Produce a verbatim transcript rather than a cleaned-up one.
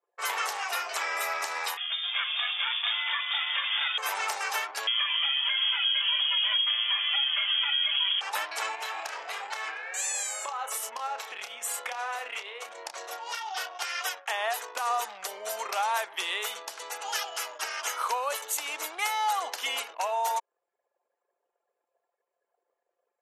Посмотри скорей, это муравей, хоть и мелкий он.